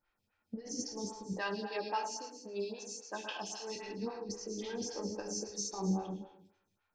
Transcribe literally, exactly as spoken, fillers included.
This is mostly done via passive means such as reading home receivers or passive sonar.